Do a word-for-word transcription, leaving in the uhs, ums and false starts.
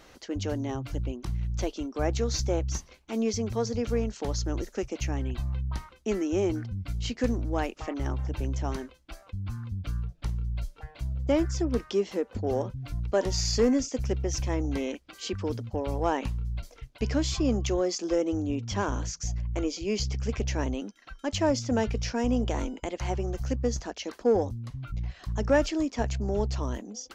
to enjoy nail clipping, taking gradual steps and using positive reinforcement with clicker training. In the end, she couldn't wait for nail clipping time. Dancer would give her paw, but as soon as the clippers came near, she pulled the paw away. Because she enjoys learning new tasks and is used to clicker training, I chose to make a training game out of having the clippers touch her paw. I gradually touched more times